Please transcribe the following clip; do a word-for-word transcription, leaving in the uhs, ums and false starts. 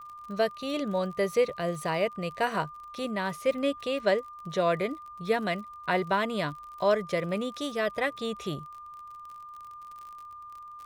वकील मोंतज़िर अल-ज़ायत ने कहा कि नासिर ने केवल जॉर्डन, यमन, अल्बानिया और जर्मनी की यात्रा की थी।